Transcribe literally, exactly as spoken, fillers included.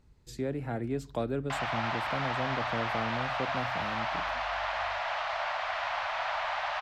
بسیاری هرگز قادر به سخن گفتن از آن با کارفرمای خود نخواهند بود.